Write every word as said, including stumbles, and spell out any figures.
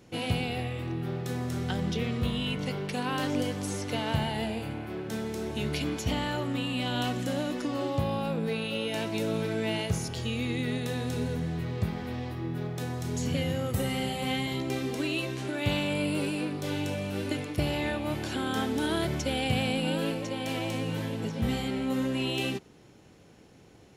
Underneath a godlit sky, you can tell me of the glory of your rescue. Till then we pray that there will come a day that men will leave